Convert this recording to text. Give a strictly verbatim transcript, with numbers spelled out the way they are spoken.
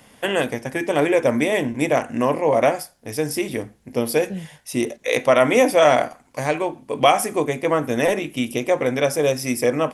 en la que está escrito en la Biblia también. Mira, no robarás, es sencillo. Entonces, Sí. sí, eh, para mí, o sea, es algo básico que hay que mantener y que, que hay que aprender a hacer, es decir, ser una